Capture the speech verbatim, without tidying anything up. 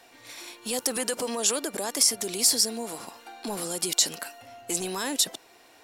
«Я тобі допоможу добратися до лісу зимового», – мовила дівчинка, знімаючи